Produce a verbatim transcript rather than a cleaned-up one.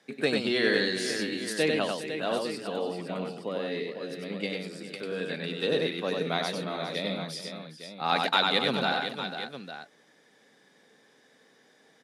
thing here is he stayed healthy. That was his goal. He wanted to play as many games as he could, and he did. He played the maximum amount of games. Uh, I give him that.